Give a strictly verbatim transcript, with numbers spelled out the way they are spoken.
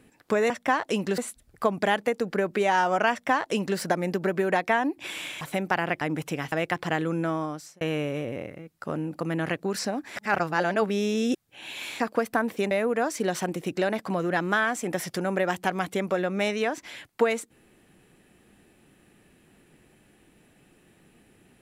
Puedes incluso comprarte tu propia borrasca, incluso también tu propio huracán. Hacen para investigar becas para alumnos eh, con, con menos recursos. Carros balón vi cuestan cien euros y los anticiclones, como duran más y entonces tu nombre va a estar más tiempo en los medios, pues